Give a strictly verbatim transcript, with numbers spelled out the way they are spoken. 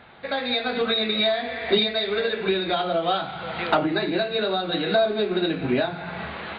நீங்க என்ன சொல்றீங்க? நீங்க நீங்க என்ன விடுதலை புலிகளுக்கு ஆதரவா அப்படின்னா இலங்கையில வாழ்ற எல்லாருமே விடுதலை புலியா?